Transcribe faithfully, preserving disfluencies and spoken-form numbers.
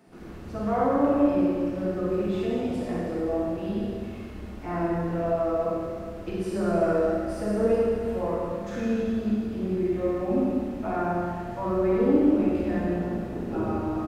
Tomorrow, it, the location is at the lobby, and uh, it's uh, separate for three individual rooms. Uh, for the wedding, we can uh,